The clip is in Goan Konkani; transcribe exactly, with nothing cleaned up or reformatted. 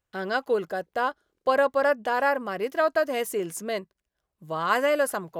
हांगां कोलकात्ता परपरत दारार मारीत रावतात हे सेल्समॅन. वाज आयलो सामको.